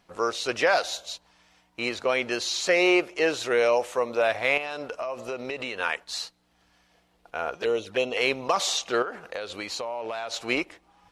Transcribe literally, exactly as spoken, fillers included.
verse suggests. He's going to save Israel from the hand of the Midianites. Uh, there has been a muster, as we saw last week,